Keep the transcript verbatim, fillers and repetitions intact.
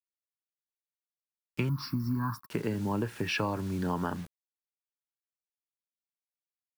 این چیزی است که اعمال فشار می‌نامم.